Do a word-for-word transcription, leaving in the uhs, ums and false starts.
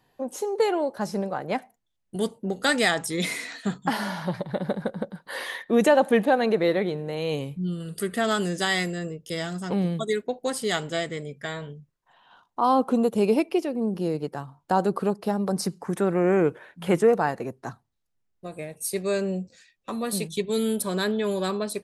그럼 침대로 가시는 거 아니야? 못, 못 가게 하지. 의자가 불편한 게 매력이 있네. 음, 불편한 의자에는 이렇게 항상 응. 어디를 꼿꼿이 앉아야 되니까. 아, 근데 되게 획기적인 계획이다. 나도 그렇게 한번 집 구조를 음, 개조해 봐야 되겠다. 그러게. 집은 한 번씩 응. 기분 전환용으로 한 번씩